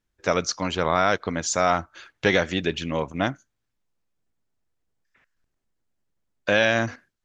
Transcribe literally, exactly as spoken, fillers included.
ela descongelar e começar a pegar vida de novo, né? É,